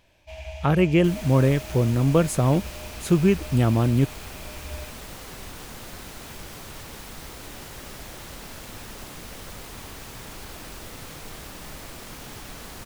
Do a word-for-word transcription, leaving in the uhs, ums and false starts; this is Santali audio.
ᱟᱨᱮᱜᱮᱞ ᱢᱚᱲᱮ ᱯᱷᱚᱱ ᱱᱚᱢᱵᱚᱨ ᱥᱟᱣ ᱥᱩᱵᱤᱫᱷ ᱧᱟᱢᱟᱱ ᱧᱩᱛᱩᱢ